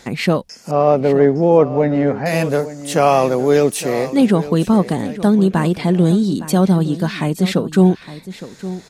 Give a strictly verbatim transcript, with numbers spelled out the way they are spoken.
感受。Oh, the reward when you hand a child a wheelchair. 那种回报感，当你把一台轮椅交到一个孩子手中。